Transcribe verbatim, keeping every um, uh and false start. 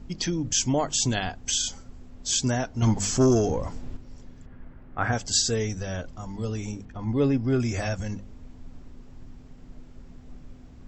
YouTube Smart Snaps, snap number four. I have to say that I'm really, I'm really, really having